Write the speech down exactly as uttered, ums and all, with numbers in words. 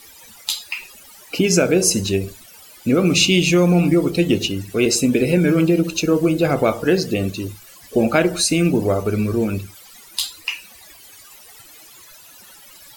Kizza Besigye niwe mushaija omwe omu by'obutegyeki oyetsimbireho emirundi erikukira obwingi aha bwa purezidenti kwonka arikusingurwa buri murundi.